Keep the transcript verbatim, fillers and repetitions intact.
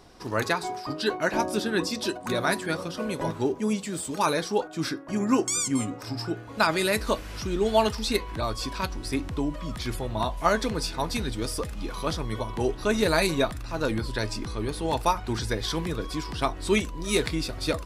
主玩家所熟知，而它自身的机制也完全和生命挂钩。用一句俗话来说，就是又肉又有输出。纳维莱特水龙王的出现，让其他主 C 都避之锋芒。而这么强劲的角色也和生命挂钩，和叶兰一样，他的元素战技和元素爆发都是在生命的基础上，所以你也可以想象